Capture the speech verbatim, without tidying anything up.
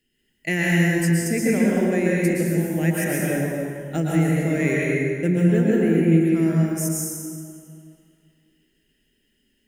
And taken all the way to the full life cycle of the employee, the mobility becomes